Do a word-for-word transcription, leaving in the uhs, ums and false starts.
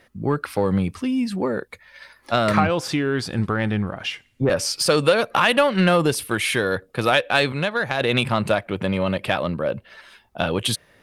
Work for me, please work. Um, Kyle Sears and Brandon Rush. Yes. So the, I don't know this for sure because I I've never had any contact with anyone at Catlin Bread, uh, which is